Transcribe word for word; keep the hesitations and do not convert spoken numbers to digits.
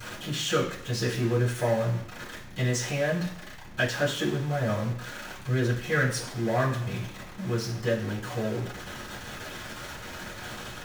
He shook as if he would have fallen. In his hand, I touched it with my own, for his appearance alarmed me. It was deadly cold.